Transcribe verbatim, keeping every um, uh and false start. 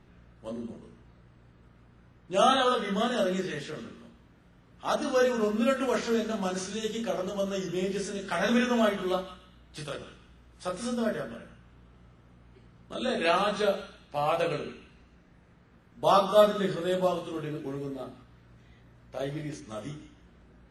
വന്നു നോക്കുന്നു. ഞാൻ അവിടെ വിമാനം ഇറങ്ങിയ ശേഷമുണ്ടല്ലോ, അതുവരെ ഒരു ഒന്ന് രണ്ട് വർഷം എന്റെ മനസ്സിലേക്ക് കടന്നു വന്ന ഇമേജസിന് കടൽവിരുദ്ധമായിട്ടുള്ള ചിത്രങ്ങൾ. സത്യസന്ധമായിട്ട് ഞാൻ പറയാം. നല്ല രാജപാതകൾ, ബാഗ്ദാദിന്റെ ഹൃദയഭാഗത്തിലൂടെ ഒഴുകുന്ന ടൈഗ്രീസ് നദി,